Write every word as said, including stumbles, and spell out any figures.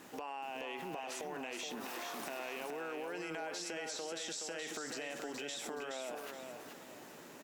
by by foreign nation. Uh, you know, we're we're in the United States, so let's just say, for example, just for uh,